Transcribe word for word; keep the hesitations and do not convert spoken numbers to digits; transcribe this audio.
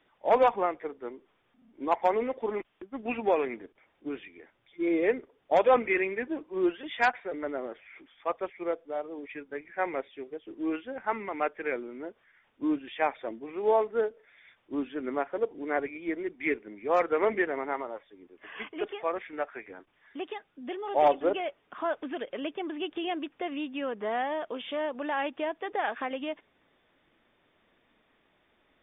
ogohlantirdim. Noqonuniy qurilishni buzib oling deb o'ziga. Keyin odam bering dedi, o'zi shaxsan mana foto suratlarni o'sha yerdagi hammasi yo'qasi o'zi hamma materialini o'zi shaxsan buzib oldi. O'zi nima qilib, unariga yerni berdim. Yordamim beraman hamma narsaga dedi. Bitta qora shunaqa qilgan. Lekin Dilmurod bizga uzr, lekin bizga kelgan bitta videoda o'sha bular aytayapti-da, haligi